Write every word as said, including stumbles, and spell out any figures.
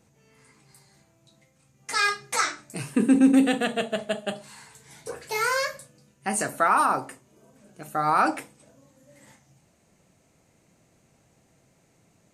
That's a frog. A frog.